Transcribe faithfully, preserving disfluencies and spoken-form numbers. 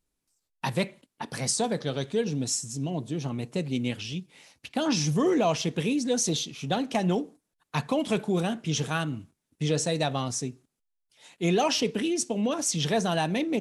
avec, après ça, avec le recul, je me suis dit, mon Dieu, j'en mettais de l'énergie. Puis quand je veux lâcher prise, là, c'est, je suis dans le canot, à contre-courant, puis je rame, puis j'essaie d'avancer. Et lâcher prise, pour moi, si je reste dans la même